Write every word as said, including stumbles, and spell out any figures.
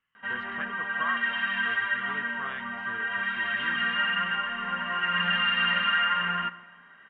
There's kind of a problem, whereas if you're really trying to pursue music,